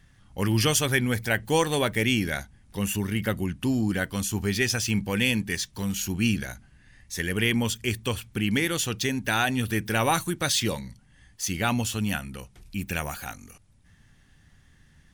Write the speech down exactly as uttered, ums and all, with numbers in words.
Orgullosos de nuestra Córdoba querida, con su rica cultura, con sus bellezas imponentes, con su vida. Celebremos estos primeros ochenta años de trabajo y pasión. Sigamos soñando y trabajando.